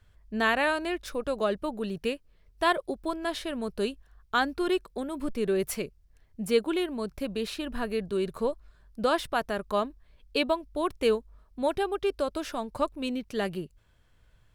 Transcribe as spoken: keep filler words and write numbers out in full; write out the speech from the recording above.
নারায়ণের ছোটগল্পগুলিতে তাঁর উপন্যাসের মতোই আন্তরিক অনুভূতি রয়েছে, যেগুলির মধ্যে বেশিরভাগের দৈর্ঘ্য দশ পাতার কম এবং পড়তেও মোটামুটি তত সংখ্যক মিনিট লাগে।